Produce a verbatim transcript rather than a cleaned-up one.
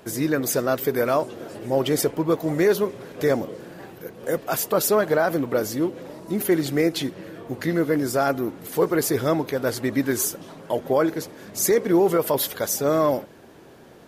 Brasília, no Senado Federal, uma audiência pública com o mesmo tema. A situação é grave no Brasil. Infelizmente, o crime organizado foi para esse ramo que é das bebidas alcoólicas. Sempre houve a falsificação.